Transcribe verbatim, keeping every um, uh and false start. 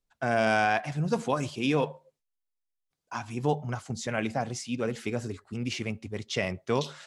ehm, è venuto fuori che io avevo una funzionalità residua del fegato del quindici venti per cento